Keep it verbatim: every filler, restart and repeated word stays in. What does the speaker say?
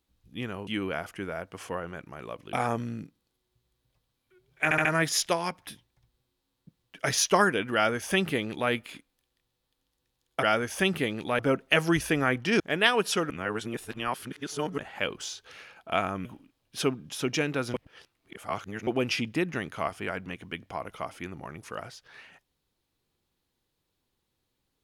you know, you after that before I met my lovely wife. Um, and, and I stopped, I started rather thinking like, rather thinking like about everything I do. And now it's sort of, I was in the house. Um, so, so Jen doesn't, but when she did drink coffee, I'd make a big pot of coffee in the morning for us.